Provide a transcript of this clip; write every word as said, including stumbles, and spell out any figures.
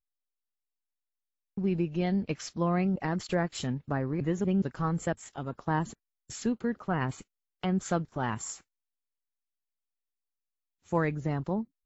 We begin exploring abstraction by revisiting the concepts of a class, superclass, and subclass. For example,